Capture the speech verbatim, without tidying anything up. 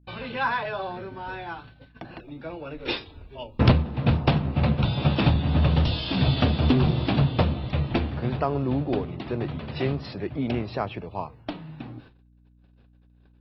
好厉害哦！我的妈呀！你刚刚玩那个哦。可是当如果你真的以坚持的意念下去的话，